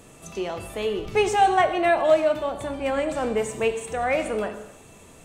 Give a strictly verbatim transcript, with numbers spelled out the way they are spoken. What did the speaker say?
D L C. Be sure to let me know all your thoughts and feelings on this week's stories, and let's